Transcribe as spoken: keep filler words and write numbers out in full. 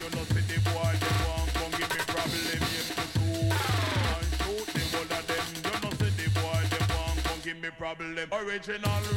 You know see the boy they want come give me problem here to shoot and shoot the whole of them. You know see the boy they want come give me problem. Original